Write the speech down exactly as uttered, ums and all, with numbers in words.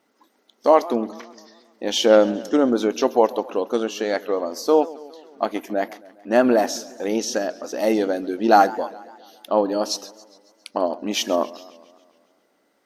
tartunk, és különböző csoportokról, közösségekről van szó, akiknek nem lesz része az eljövendő világban, ahogy azt a misna